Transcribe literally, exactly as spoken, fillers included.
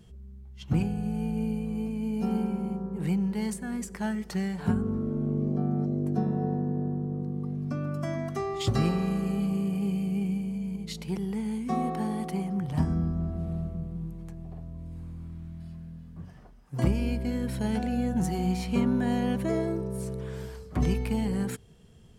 Schnee, Windes eiskalte Hand, Schnee, Stille über dem Land. Wege verlieren sich himmelwärts, Blicke